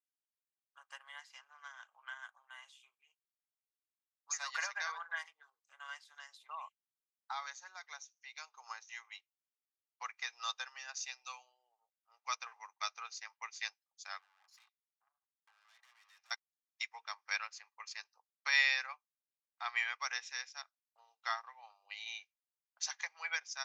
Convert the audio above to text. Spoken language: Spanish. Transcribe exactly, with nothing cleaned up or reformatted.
no termina siendo una, una, una S U V. O sea, yo, yo creo que, que no, veces, una S U V, no es una S U V. No, a veces la clasifican como S U V, porque no termina siendo un, un cuatro por cuatro al cien por ciento, o sea, como si una camioneta tipo campero al cien por ciento, pero a mí me parece esa un carro como muy, o sea, es que es muy versátil.